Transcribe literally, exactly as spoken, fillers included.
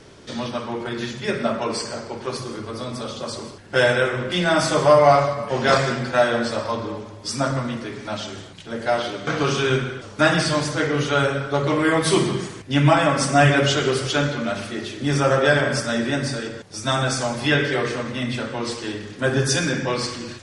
Można było powiedzieć biedna Polska, po prostu wychodząca z czasów P R L, finansowała bogatym krajom Zachodu znakomitych naszych lekarzy, którzy znani są z tego, że dokonują cudów. Nie mając najlepszego sprzętu na świecie, nie zarabiając najwięcej, znane są wielkie osiągnięcia polskiej medycyny, polskich